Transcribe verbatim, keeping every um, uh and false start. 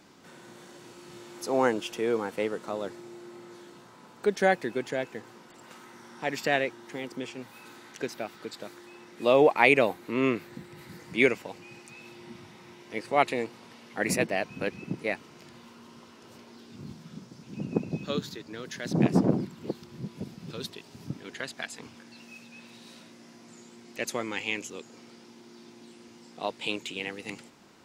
It's orange too, my favorite color. Good tractor, good tractor. Hydrostatic transmission. Good stuff, good stuff. Low idle. Mmm. Beautiful. Thanks for watching. I already said that, but yeah. Posted, no trespassing. Posted, no trespassing. That's why my hands look all painty and everything.